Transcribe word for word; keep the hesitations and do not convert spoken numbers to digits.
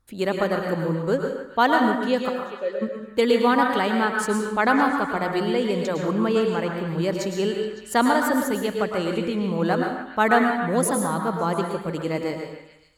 இறப்பதற்கு முன்பு பல முக்கிய காட்சிகளும் தெளிவான கிளைமாக்ஸும் படமாக்கப்படவில்லை என்ற உண்மையை மறைக்கும் முயற்சியில் சமரசம் செய்யப்பட்ட எடிட்டிங் மூலம் படம் மோசமாக பாதிக்கப்படுகிறது.